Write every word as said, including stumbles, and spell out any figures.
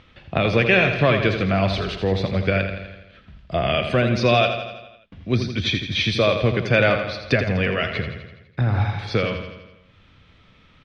I was like, yeah, it's probably just a mouse or a squirrel, something like that. Uh, friend saw it, was, she, she saw it poke its head out, it was definitely a raccoon. So,